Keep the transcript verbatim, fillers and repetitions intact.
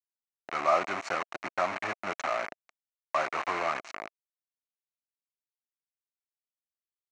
and allowed himself to become hypnotized by the horizon.